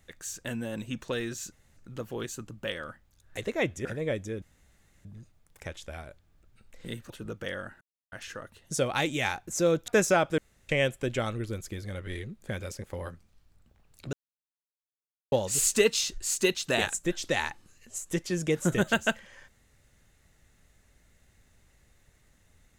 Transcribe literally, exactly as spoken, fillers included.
and then he plays the voice of the bear. I think I did. I think I did catch that. Yeah, he played the bear. I struck. So I yeah. So check this up. There's a chance that John Krasinski is going to be Fantastic Four. But stitch, stitch that. Yeah, stitch that. Stitches get stitches.